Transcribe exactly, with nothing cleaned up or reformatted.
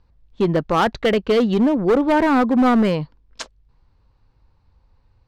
இந்த பார்ட் கிடைக்க இன்னும் ஒரு வாரம் ஆகுமாமே.